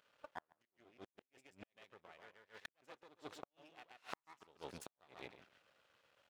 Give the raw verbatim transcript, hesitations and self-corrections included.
biggest mega provider, because that looks only at hospitals consolidating.